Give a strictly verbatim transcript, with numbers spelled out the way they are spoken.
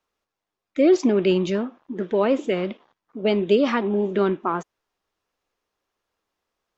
"There's no danger," the boy said when they had moved on past.